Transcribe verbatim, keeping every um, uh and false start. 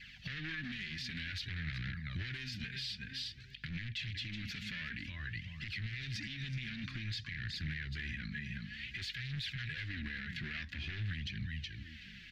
All were amazed and asked one another, "What is this? This a new teaching with authority. He commands even the unclean spirits, and they obey him. His fame spread everywhere throughout the whole region.